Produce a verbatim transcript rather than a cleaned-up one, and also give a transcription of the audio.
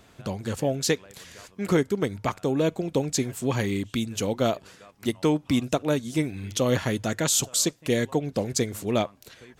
黨嘅方式。咁佢亦都明白到咧，工黨政府係變咗㗎，亦都變得咧已經唔再係大家熟悉嘅工黨政府啦。